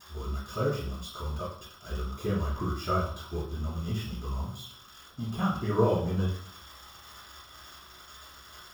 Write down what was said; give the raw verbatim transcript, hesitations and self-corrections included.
When my clergy wants contact, I don't care, my poor child, what denomination he belongs. You can't be wrong in it.